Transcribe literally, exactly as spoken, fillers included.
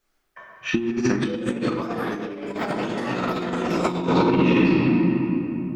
She is such a